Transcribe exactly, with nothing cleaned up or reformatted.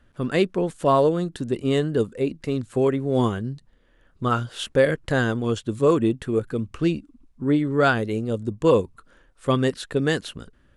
From April following to the end of eighteen forty-one, my spare time was devoted to a complete rewriting of the book from its commencement.